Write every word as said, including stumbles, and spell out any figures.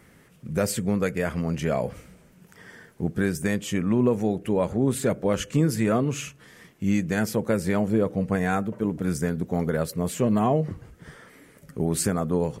da Segunda Guerra Mundial. O presidente Lula voltou à Rússia após quinze anos e, nessa ocasião, veio acompanhado pelo presidente do Congresso Nacional, o senador